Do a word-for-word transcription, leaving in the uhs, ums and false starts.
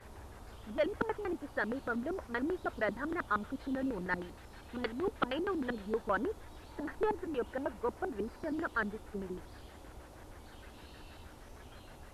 జలపాతానికి సమీపంలో అనేక ప్రధాన ఆకర్షణలు ఉన్నాయి మరియు పైన ఉన్న వ్యూ పాయింట్ సహ్యాద్రి యొక్క గొప్ప దృశ్యాలను అందిస్తుంది.